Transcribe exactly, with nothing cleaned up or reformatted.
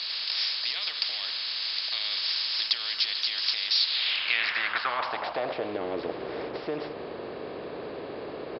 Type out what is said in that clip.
The other part of the Durajet gear case is the exhaust extension nozzle. Since